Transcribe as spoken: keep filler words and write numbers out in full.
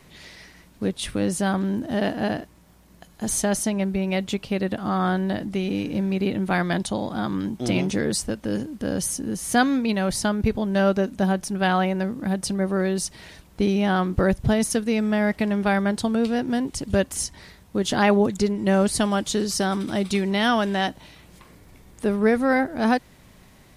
which was um, a, a assessing and being educated on the immediate environmental um, mm-hmm. dangers that the, the some you know some people know that the Hudson Valley and the Hudson River is the um, birthplace of the American environmental movement, but which I w- didn't know so much as um, I do now, and that the river uh,